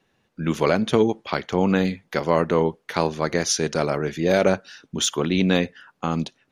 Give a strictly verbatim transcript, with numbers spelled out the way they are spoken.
Nuvolento, Paitone, Gavardo, Calvagese della Riviera, Muscoline, and